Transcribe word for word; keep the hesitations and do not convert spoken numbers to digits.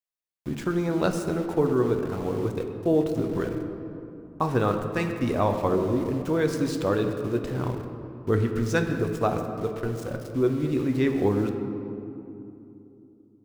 returning in less than a quarter of an hour with it full to the brim. Avenant thanked the owl heartily and joyously started for the town, where he presented the flask to the princess, who immediately gave orders